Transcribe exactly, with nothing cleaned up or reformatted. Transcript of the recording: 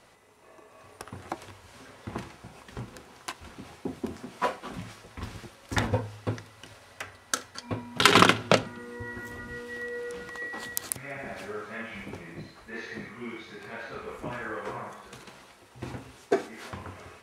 This concludes the test of the fire alarm.